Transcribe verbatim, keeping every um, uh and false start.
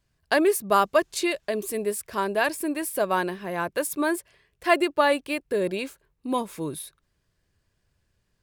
أمِس باپتھ چھِ أمۍ سٕنٛدِس خانٛدار سٕنٛدِس سوانح حیاتس منٛز تھدِ پایکہِ تعریٖف محفوٗظ۔